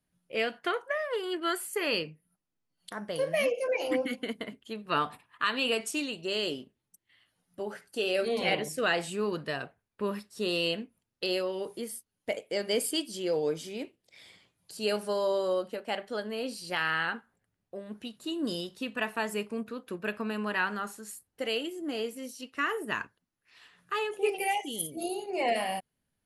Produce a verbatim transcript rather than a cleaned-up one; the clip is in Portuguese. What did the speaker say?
Eu tô bem, e você? Tá bem, né? Também, também. Que bom. Amiga, te liguei porque eu quero Hum, sua ajuda, porque eu, es- eu decidi hoje que eu vou, que eu quero planejar um piquenique para fazer com o Tutu para comemorar nossos três meses de casado. Aí eu que queria assim. gracinha!